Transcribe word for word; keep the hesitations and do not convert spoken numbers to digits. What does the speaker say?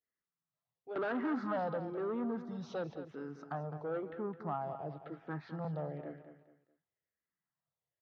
When I have read a million of these sentences, I am going to reply as a professional narrator.